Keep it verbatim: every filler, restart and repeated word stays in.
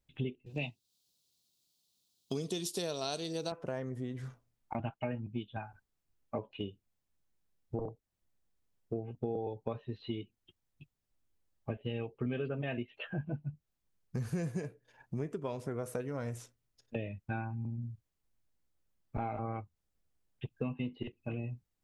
Netflix, né? O Interestelar, ele é da Prime Video. Ah, da Prime Video, ah, ok. Vou, vou, vou, vou assistir. Vai ser o primeiro da minha lista. Muito bom, foi gostar demais. É, a, a ficção científica, né?